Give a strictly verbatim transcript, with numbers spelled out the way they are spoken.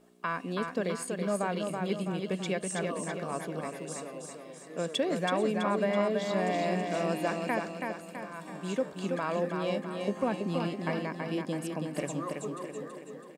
a niektoré signovali hnedými pečiatkami na glazúre. Čo je zaujímavé, že zakrátko výrobky malovne uplatnili aj na viedenskom trhu.